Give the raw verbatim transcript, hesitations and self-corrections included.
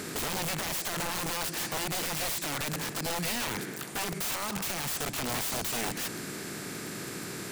Some of you guys started one of those, maybe have you started the new a podcast that you listen to?